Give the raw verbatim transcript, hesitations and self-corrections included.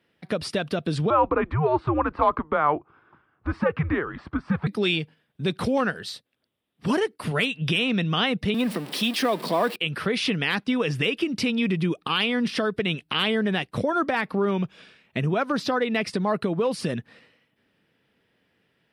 Backup stepped up as well, but I do also want to talk about the secondary, specifically the corners. What a great game, in my opinion, from Kei'Trel Clark and Christian Matthew as they continue to do iron sharpening iron in that cornerback room, and whoever's starting next to Marco Wilson,